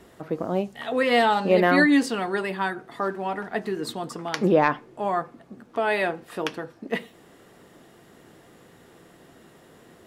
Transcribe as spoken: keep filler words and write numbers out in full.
frequently. Well, you if know? you're using a really hard, hard water, I do this once a month. Yeah. Or buy a filter.